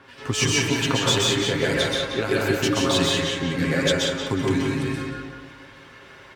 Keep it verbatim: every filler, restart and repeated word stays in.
på syvogfirs komma seks megahertz eller halvfems komma seks megahertz på lydbølgen.